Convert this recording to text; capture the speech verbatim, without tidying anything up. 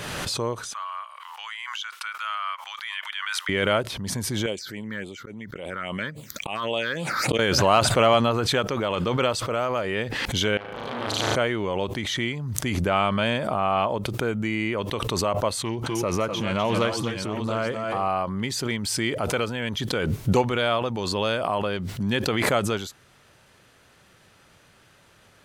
soch sa bojím, že teda body nebudeme zbierať. Myslím si, že aj s Fínmi, aj so Švédmi prehráme. Ale to je zlá správa na začiatok, ale dobrá správa je, že čakajú Lotyši, tých dáme a odtedy, od tohto zápasu sa začne naozaj turnaj a myslím si, a teraz neviem, či to je dobré alebo zlé, ale mne to vychádza, že